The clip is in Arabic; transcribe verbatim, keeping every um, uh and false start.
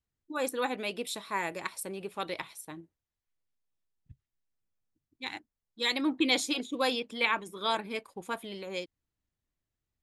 كويس الواحد ما يجيبش حاجة، أحسن يجي فاضي أحسن. يع يعني ممكن أشيل شوية لعب صغار هيك خفاف للعيل.